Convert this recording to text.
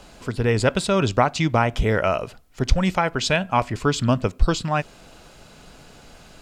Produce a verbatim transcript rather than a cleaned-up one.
For today's episode is brought to you by Care of. For twenty-five percent off your first month of personalized